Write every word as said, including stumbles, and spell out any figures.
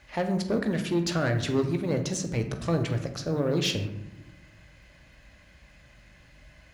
Having spoken a few times, you will even anticipate the plunge with exhilaration.